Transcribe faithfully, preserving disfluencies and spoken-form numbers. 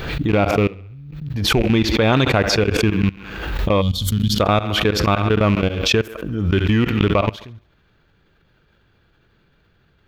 i hvert fald de to mest bærende karakterer i filmen. Og selvfølgelig starte måske at snakke lidt om uh, Chef The Dude Lebowski.